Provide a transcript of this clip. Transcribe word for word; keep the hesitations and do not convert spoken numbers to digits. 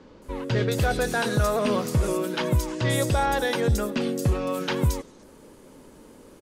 Baby, drop it down low, slowly. See your body, you know.